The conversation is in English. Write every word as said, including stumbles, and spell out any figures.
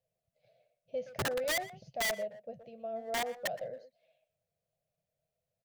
His career started with the Monroe Brothers.